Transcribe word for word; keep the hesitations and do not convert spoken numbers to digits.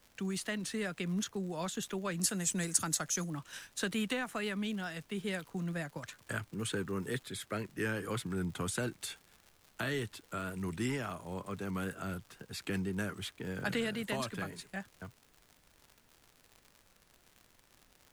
du er i stand til at gennemskue også store internationale transaktioner. Så det er derfor, jeg mener, at det her kunne være godt. Ja, nu sagde du en estisk bank, det er også med den trods alt ejet af Nordea, og, og dermed et skandinavisk uh, og det her, det er Danske Bank, ja. ja.